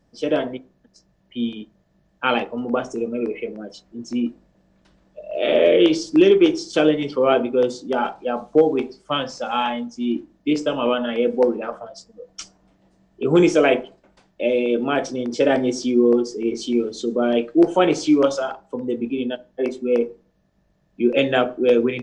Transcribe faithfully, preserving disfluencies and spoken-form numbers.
sheda ni p I like on mobile stadium maybe we match. It's a little bit challenging for us because yeah, you're bored with fans. And this time around, I'm bored with our fans. When it's like a match in Cheddar is serious, serious. So, like, all fun is serious from the beginning. That is where you end up winning